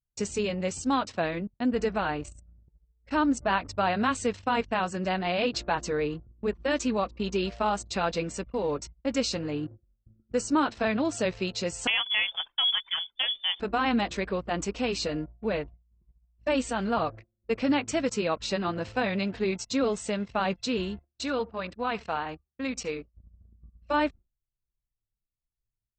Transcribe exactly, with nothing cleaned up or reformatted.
to see in this smartphone, and the device comes backed by a massive five thousand milliamp hour battery, with thirty watt P D fast charging support. Additionally, the smartphone also features for biometric authentication, with Face Unlock. The connectivity option on the phone includes dual SIM five G, dual point Wi-Fi, Bluetooth five